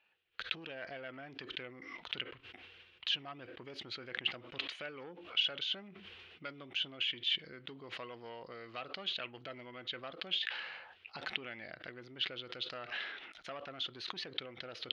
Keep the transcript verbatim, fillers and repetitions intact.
które elementy, które, które trzymamy, powiedzmy sobie, w jakimś tam portfelu szerszym, będą przynosić długofalowo wartość albo w danym momencie wartość, a które nie. Tak więc myślę, że też ta cała ta nasza dyskusja, którą teraz toczymy,